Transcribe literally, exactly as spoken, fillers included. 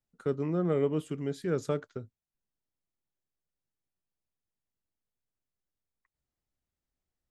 kadınların araba sürmesi yasaktı.